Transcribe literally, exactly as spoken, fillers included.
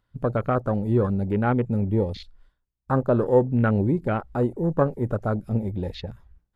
pagkakataong iyon na ginamit ng Diyos ang kaloob ng wika ay upang itatag ang iglesia.